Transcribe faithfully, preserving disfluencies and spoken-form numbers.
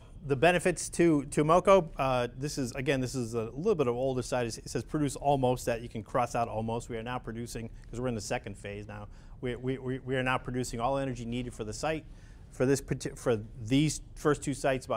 The benefits to, to Moco, uh, this is, again, this is a little bit of older side. It says produce almost, that you can cross out almost. We are now producing, because we're in the second phase now, we, we, we are now producing all energy needed for the site. For, this, for these first two sites, about